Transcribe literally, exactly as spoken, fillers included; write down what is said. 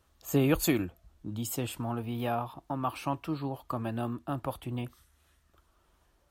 C'est Ursule, dit sèchement le vieillard, en marchant toujours comme un homme importuné.